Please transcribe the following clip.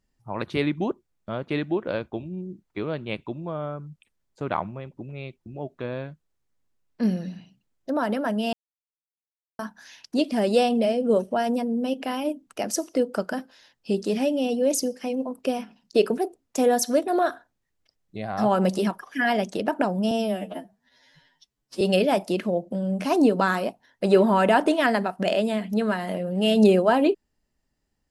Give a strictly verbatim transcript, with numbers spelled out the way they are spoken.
hoặc là Charlie Puth. Ờ, Charlie Puth ờ, cũng kiểu là nhạc cũng ờ, sôi động, em cũng nghe cũng ok. Ừ. Đúng rồi, nếu mà nghe giết thời gian để vượt qua nhanh mấy cái cảm xúc tiêu cực á thì chị thấy nghe u ét u ca cũng ok. Chị cũng thích Taylor Swift lắm á. Vậy hả? Hồi mà chị học cấp hai là chị bắt đầu nghe rồi đó. Chị nghĩ là chị thuộc khá nhiều bài á. Mặc dù hồi đó tiếng Anh là bập bẹ nha, nhưng mà nghe nhiều quá riết